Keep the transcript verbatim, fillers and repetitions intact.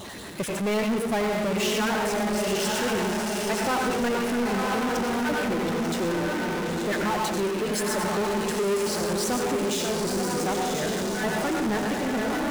If the man who fired those shots was true, I thought we might find an anti-argument to it. There ought to be at least some golden twigs or something to show that this is up there. I find nothing in